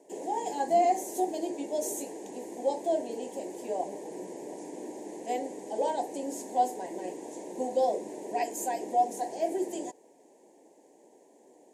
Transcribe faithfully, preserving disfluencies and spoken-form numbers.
Why are there so many people sick if water really can cure? Then a lot of things cross my mind. Google, right side, wrong side, everything.